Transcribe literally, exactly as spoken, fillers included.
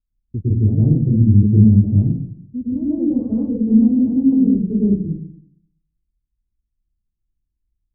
Ist es gemeint von Ihnen, meine Damen und Herren? Die Teilnehmer wartet immer mit einem anderen Studenten.